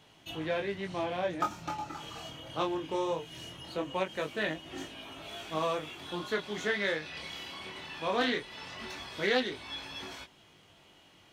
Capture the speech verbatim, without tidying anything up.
पुजारी जी महाराज हैं, हम उनको संपर्क करते हैं और उनसे पूछेंगे। बाबा जी, भैया जी,